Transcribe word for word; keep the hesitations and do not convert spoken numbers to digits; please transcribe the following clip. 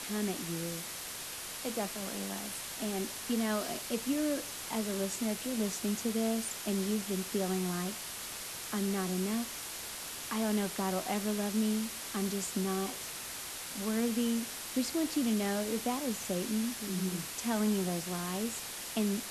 come at you. It definitely was. And, you know, if you're, as a listener, if you're listening to this and you've been feeling like, I'm not enough, I don't know if God will ever love me, I'm just not worthy, we just want you to know that that is Satan mm-hmm. telling you those lies. And